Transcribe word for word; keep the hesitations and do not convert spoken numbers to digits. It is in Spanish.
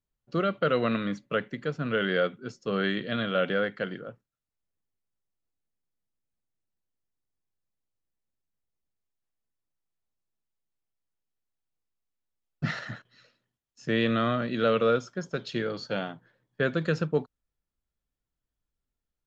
Pero bueno, mis prácticas en realidad estoy en el área de calidad. Sí, ¿no? Y la verdad es que está chido, o sea, fíjate que hace poco